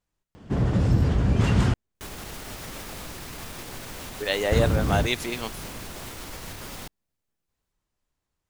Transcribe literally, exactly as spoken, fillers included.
Ahí hay el Real Madrid, fijo.